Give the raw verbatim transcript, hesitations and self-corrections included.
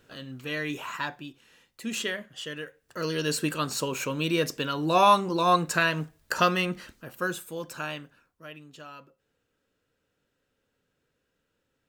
and very happy to share. I shared it earlier this week on social media. It's been a long, long time coming. My first full-time writing job